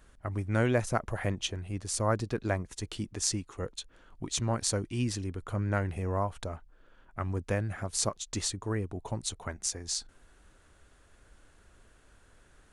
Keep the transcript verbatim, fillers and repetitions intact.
and with no less apprehension he decided at length to keep the secret, which might so easily become known hereafter, and would then have such disagreeable consequences.